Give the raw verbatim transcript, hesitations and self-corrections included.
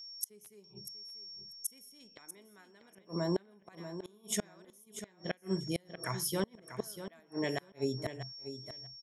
Sí, sí, sí, sí, sí, sí, también mándame, recomendame un par a mí. Yo ahora sí voy a entrar unos días de vacaciones, vacaciones, una larguita, larguita.